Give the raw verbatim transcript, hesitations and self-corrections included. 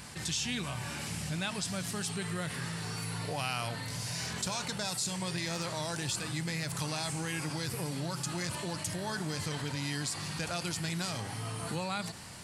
to Sheila, and that was my first big record. Wow. Talk about some of the other artists that you may have collaborated with or worked with or toured with over the years that others may know. Well, I've